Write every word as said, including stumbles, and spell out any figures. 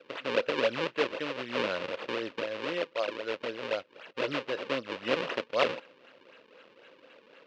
ce qu'on appelle la mutation divine. Vous avez été amené par l'occasion de la, la mutation de Dieu, c'est pas